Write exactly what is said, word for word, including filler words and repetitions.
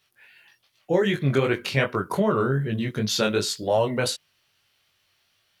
Or you can go to Camper Corner and you can send us long messages